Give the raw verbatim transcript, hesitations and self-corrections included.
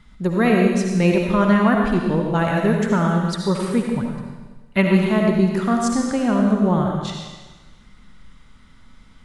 The raids made upon our people by other tribes were frequent, and we had to be constantly on the watch.